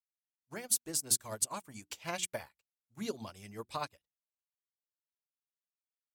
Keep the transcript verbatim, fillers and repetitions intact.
Rams business cards offer you cash back, real money in your pocket.